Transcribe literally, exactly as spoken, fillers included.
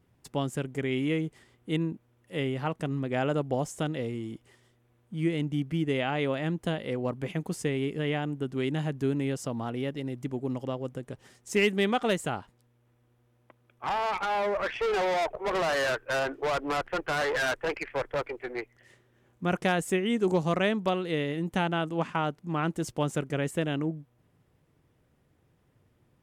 sponsor gareeyay in ay halkan magaalada Boston ay U N D P da I O M ta ee warbixin ku sameeyaan dadweynaha doonaya Soomaaliyeed inay dib ugu noqdaan wadanka. Saciid may maqlaysaa? Ah, ashina waa ku maqlayaa waad mahadsantahay. Thank you for talking to me. Marka Saciid ugu horeyn bal intaanaad waxaad maanta sponsor gareyseen aan u